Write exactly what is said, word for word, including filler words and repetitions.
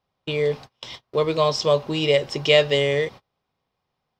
here where we're gonna smoke weed at together.